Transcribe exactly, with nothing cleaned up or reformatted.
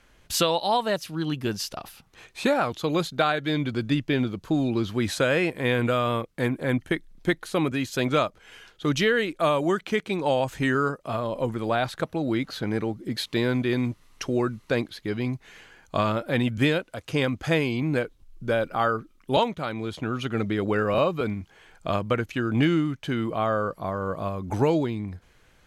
So all that's really good stuff. Yeah, so let's dive into the deep end of the pool, as we say, and uh, and and pick pick some of these things up. So, Jerry, uh, we're kicking off here uh, over the last couple of weeks, and it'll extend in toward Thanksgiving, uh, an event, a campaign that, that our longtime listeners are going to be aware of. And uh, but if you're new to our, our uh, growing